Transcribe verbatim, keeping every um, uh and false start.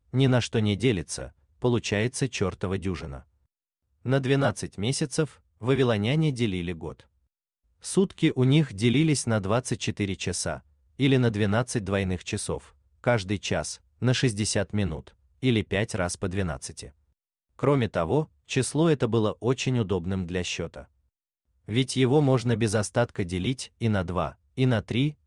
Ни на что не делится, получается чертова дюжина. На двенадцать месяцев вавилоняне делили год. Сутки у них делились на двадцать четыре часа, или на двенадцать двойных часов, каждый час на шестьдесят минут, или пять раз по двенадцати. Кроме того, число это было очень удобным для счета. Ведь его можно без остатка делить и на два, и на три,